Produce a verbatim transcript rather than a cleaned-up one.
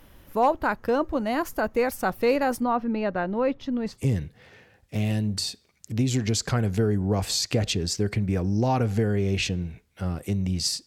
Volta a campo nesta terça-feira às nove e meia da noite no In. And these are just kind of very rough sketches. There can be a lot of variation uh, in these